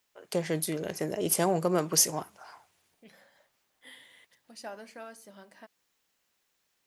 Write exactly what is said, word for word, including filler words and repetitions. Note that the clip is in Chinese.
电视剧了。现在以前我根本不喜欢的。我小的时候喜欢看。